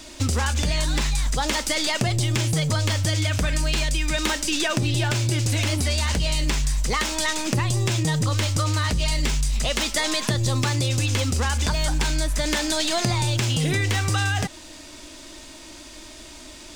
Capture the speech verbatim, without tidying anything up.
Problem. One go tell your bedroom, me say one go tell your friend we are the remedy, yeah, we have the thing. Me say again, long, long time me not come, me come again. Every time me touch on the rhythm problem. I understand, I know you like it. Hear them ball.